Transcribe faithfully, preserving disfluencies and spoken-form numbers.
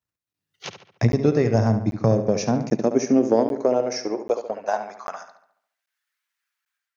اگه دو دقیقه هم بیکار باشن کتابشون رو وا می‌کنن و شروع به خوندن می‌کنن.